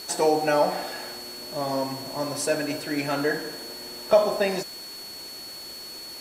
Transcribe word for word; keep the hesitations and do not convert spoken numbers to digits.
stove now um, on the seventy-three hundred. A couple things.